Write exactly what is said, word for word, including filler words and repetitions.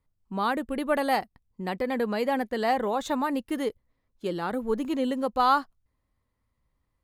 மாடு பிடிபடல, நட்ட நடு மைதானத்துல ரோஷமா நிக்குது, எல்லாரும் ஒதுங்கி நில்லுங்கப்பா.